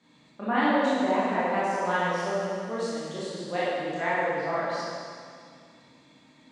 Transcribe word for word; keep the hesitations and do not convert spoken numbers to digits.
A mile or two back I passed a line of sylvan horsemen just as wet as the draggle was ours.